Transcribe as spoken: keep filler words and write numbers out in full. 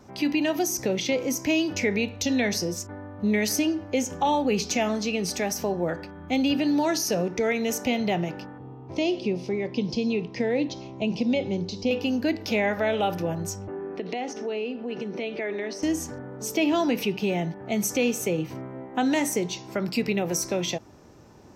C U P E Nova Scotia is paying tribute to nurses. Nursing is always challenging and stressful work, and even more so during this pandemic. Thank you for your continued courage and commitment to taking good care of our loved ones. The best way we can thank our nurses? Stay home if you can, and stay safe. A message from C U P E Nova Scotia.